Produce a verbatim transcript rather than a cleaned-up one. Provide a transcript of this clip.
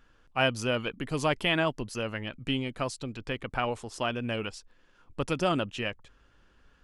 I observe it because I can't help observing it, being accustomed to take a powerful sight of notice. But I don't object.